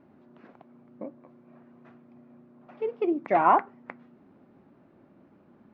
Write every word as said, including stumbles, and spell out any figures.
Kitty, kitty, drop.